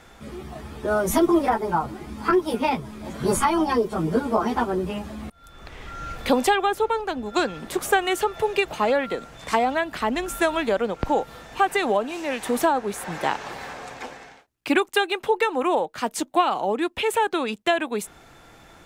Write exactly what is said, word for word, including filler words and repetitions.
그 선풍기라든가 환기팬 이 사용량이 좀 늘고 하다 보는데 경찰과 소방당국은 축산의 선풍기 과열 등 다양한 가능성을 열어놓고 화재 원인을 조사하고 있습니다. 기록적인 폭염으로 가축과 어류 폐사도 잇따르고 있습니다.